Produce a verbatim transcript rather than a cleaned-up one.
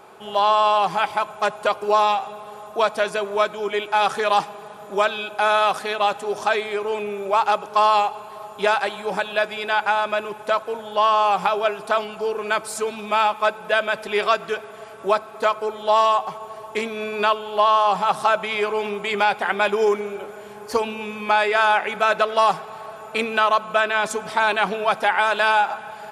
الله حق التقوى وتزودوا للآخرة والآخرة خير وأبقى. يا أيها الذين آمنوا اتقوا الله ولتنظر نفس ما قدمت لغد واتقوا الله إن الله خبير بما تعملون. ثم يا عباد الله، إن ربنا سبحانه وتعالى